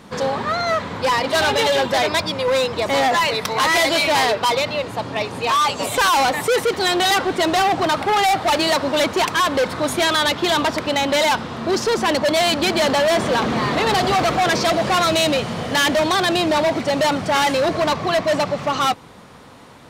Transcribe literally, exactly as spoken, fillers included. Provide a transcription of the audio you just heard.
Ya, watazamaji ni wengi hapa. Balieni hiyo ni surprise yake. Sawa, sisi tunaendelea kutembea huku na kule kwa ajili ya kukuletea update kuhusiana na kile ambacho kinaendelea hususan kwenye jiji la Dar es Salaam. Mimi najua utakuwa na shauku kama mimi na ndio maana mimi nimeamua kutembea mtaani huku na kule kuweza kufahamu